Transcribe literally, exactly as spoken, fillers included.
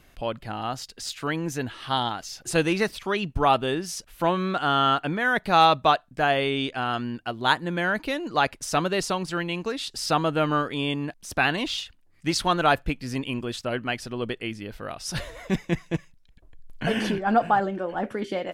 podcast, Strings and Heart. So these are three brothers from uh, America, but they um, are Latin American. Like, some of their songs are in English, some of them are in Spanish. This one that I've picked is in English, though. It makes it a little bit easier for us. Thank you. I'm not bilingual. I appreciate it.